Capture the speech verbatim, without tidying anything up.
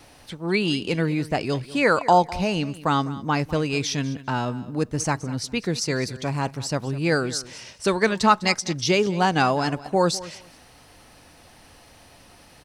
three interviews that you'll hear all came from my affiliation um, with the Sacramento Speakers Series, which I had for several years. So we're going to talk next to Jay Leno, and of course,